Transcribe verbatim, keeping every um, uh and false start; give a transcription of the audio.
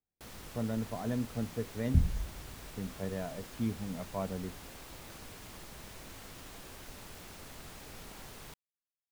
sondern vor allem Konsequenz sind bei der Erziehung erforderlich.